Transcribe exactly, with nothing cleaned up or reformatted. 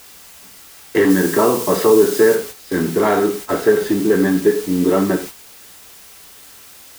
el mercado pasó de ser central a ser simplemente un gran mercado.